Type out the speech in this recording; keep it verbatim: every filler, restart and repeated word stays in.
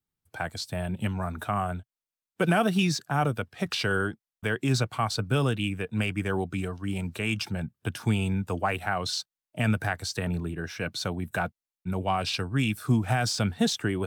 Pakistan, Imran Khan. But now that he's out of the picture, there is a possibility that maybe there will be a re-engagement between the White House and the Pakistani leadership. So we've got Nawaz Sharif, who has some history with